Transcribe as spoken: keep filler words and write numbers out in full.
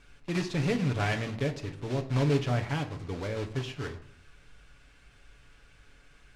It is to him that I am indebted for what knowledge I have of the whale fishery.